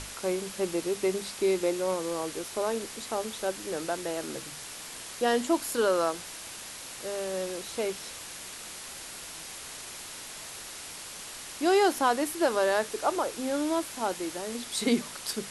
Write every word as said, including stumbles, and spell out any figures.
kayınpederi demiş ki Bellona'dan alacağız falan, gitmiş almışlar, bilmiyorum, ben beğenmedim. Yani çok sıradan ee, şey. Yo yo sadesi de var artık ama inanılmaz sadeydi. Hani hiçbir şey yoktu.